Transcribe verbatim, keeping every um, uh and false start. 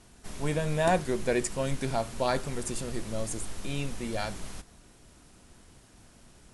with an ad group that it's going to have buy conversational hit messages in the ad group.